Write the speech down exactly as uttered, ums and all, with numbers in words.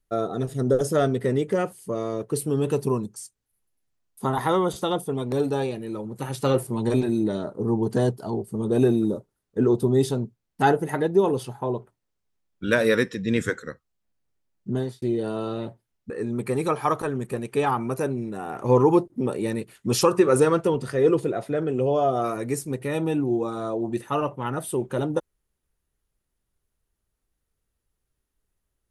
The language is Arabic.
آه، انا في هندسه ميكانيكا في قسم ميكاترونكس. فانا حابب اشتغل في المجال ده، يعني لو متاح اشتغل في مجال ال- الروبوتات او في مجال ال- الاوتوميشن. تعرف الحاجات دي ولا اشرحها لك؟ لا، يا ريت تديني فكرة. ماشي. آه، الميكانيكا، الحركه الميكانيكيه عامه. آه، هو الروبوت م- يعني مش شرط يبقى زي ما انت متخيله في الافلام، اللي هو جسم كامل و- وبيتحرك مع نفسه والكلام ده.